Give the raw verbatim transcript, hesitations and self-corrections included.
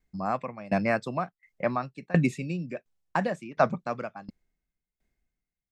sama permainannya. Cuma emang kita di sini nggak ada sih tabrak-tabrakannya.